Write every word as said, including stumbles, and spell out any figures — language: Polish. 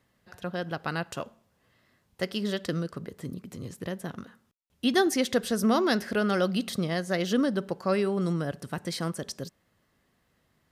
trochę dla pana Cho. Takich rzeczy my, kobiety, nigdy nie zdradzamy. Idąc jeszcze przez moment chronologicznie, zajrzymy do pokoju numer dwa tysiące czterdzieści.